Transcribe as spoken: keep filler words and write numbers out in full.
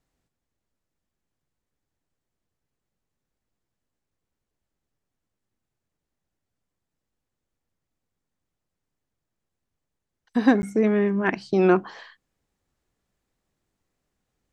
Sí, me imagino.